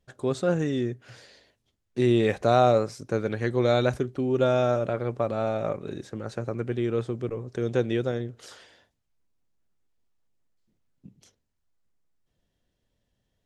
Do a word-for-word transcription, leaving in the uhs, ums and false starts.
cosas y, y estás, te tenés que colgar a la estructura, ahora reparar, y se me hace bastante peligroso, pero tengo entendido también.